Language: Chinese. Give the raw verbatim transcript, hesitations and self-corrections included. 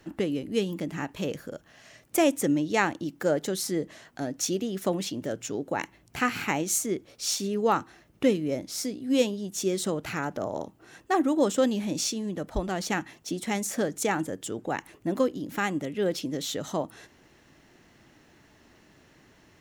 队员愿意跟他配合。再怎么样一个就是呃极力风行的主管，他还是希望队员是愿意接受他的哦。那如果说你很幸运的碰到像吉川彻这样的主管，能够引发你的热情的时候，